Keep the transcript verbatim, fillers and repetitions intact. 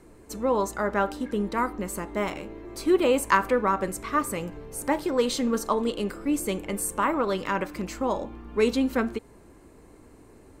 rules are about keeping darkness at bay. Two days after Robin's passing, speculation was only increasing and spiraling out of control, ranging from the